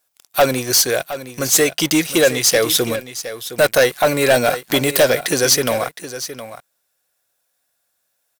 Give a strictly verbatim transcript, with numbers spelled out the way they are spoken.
आंनि गोसोआ मोनसे गिदिर हिरानि सायावसोमोन नाथाय आंनि राङा बेनि थाखाय थोजासे नङा